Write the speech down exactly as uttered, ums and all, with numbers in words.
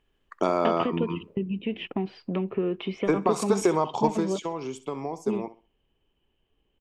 Après, toi, tu as l'habitude, je pense. Donc, euh, tu sais C'est un peu parce que comment c'est ça ma se prend. profession, justement, c'est mon